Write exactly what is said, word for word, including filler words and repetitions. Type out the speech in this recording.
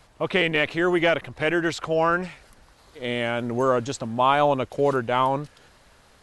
Okay, Nick, here we got a competitor's corn, and we're just a mile and a quarter down